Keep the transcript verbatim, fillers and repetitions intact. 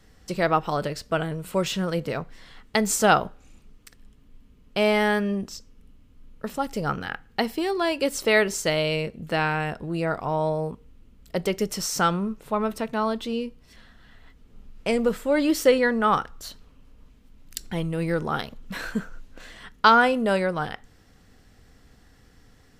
to care about politics, but I unfortunately do. And so, and reflecting on that, I feel like it's fair to say that we are all addicted to some form of technology. And before you say you're not, I know you're lying. I know you're lying.